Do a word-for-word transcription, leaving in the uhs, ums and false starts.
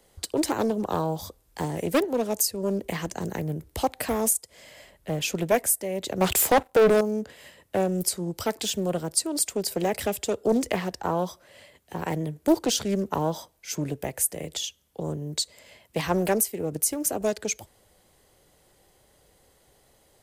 unter anderem auch äh, Eventmoderation. Er hat einen eigenen Podcast, äh, Schule Backstage. Er macht Fortbildungen ähm, zu praktischen Moderationstools für Lehrkräfte und er hat auch äh, ein Buch geschrieben, auch Schule Backstage. Und wir haben ganz viel über Beziehungsarbeit gesprochen.